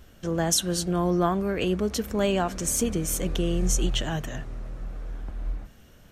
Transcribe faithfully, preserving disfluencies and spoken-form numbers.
Celeste was no longer able to play off the cities against each other.